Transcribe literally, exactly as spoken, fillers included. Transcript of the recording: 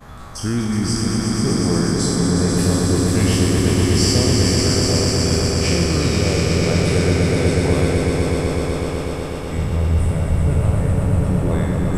Through these good words, they come to appreciate that the sun makers of the children of electric as well. In one fact that I am to blame